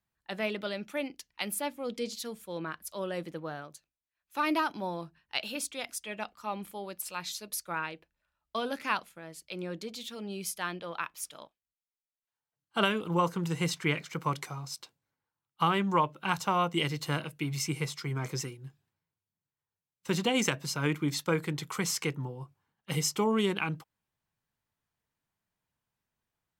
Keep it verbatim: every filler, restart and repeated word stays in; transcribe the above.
available in print and several digital formats all over the world. Find out more at historyextra.com forward slash subscribe, or look out for us in your digital newsstand or app store. Hello and welcome to the History Extra podcast. I'm Rob Attar, the editor of B B C History magazine. For today's episode, we've spoken to Chris Skidmore, a historian and